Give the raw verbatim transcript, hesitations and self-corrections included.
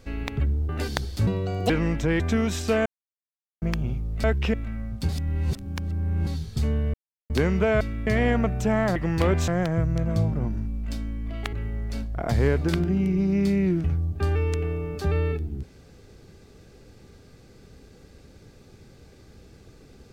Didn't take to send me a kiss. Then there came a time, much time in autumn, I had to leave.